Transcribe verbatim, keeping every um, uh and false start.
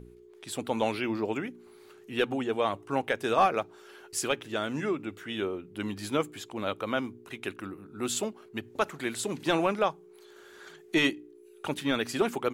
qui sont en danger aujourd'hui. Il y a beau y avoir un plan cathédrale, c'est vrai qu'il y a un mieux depuis euh, deux mille dix-neuf, puisqu'on a quand même pris quelques leçons, mais pas toutes les leçons, bien loin de là. Et quand il y a un accident, il faut quand même